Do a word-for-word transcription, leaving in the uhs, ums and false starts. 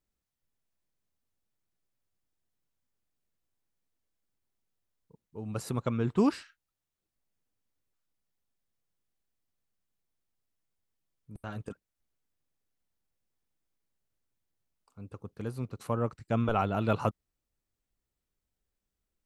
بس ما كملتوش. لا انت انت كنت لازم تتفرج تكمل على الاقل لحد.